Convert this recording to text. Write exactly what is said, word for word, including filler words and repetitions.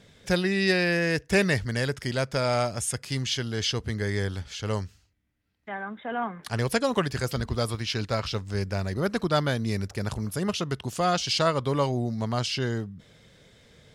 טלי טנא, מנהלת קהילת העסקים של שופינג אייל. שלום. שלום, שלום. אני רוצה קודם כל להתייחס לנקודה הזאת שהעלתה עכשיו דנה. היא באמת נקודה מעניינת, כי אנחנו נמצאים עכשיו בתקופה ששער הדולר הוא ממש